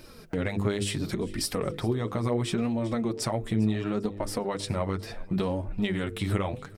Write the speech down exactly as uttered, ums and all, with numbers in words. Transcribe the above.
rękojeści do tego pistoletu i okazało się, że można go całkiem nieźle dopasować nawet do niewielkich rąk.